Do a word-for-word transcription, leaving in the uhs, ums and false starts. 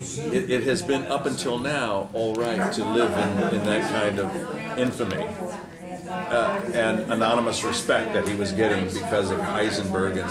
It, it has been up until now all right to live in, in that kind of infamy uh, and anonymous respect that he was getting because of Heisenberg and